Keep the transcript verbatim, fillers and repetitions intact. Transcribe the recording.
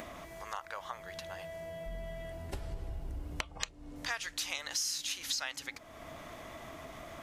will not go hungry tonight. Patrick Tanis, Chief Scientific...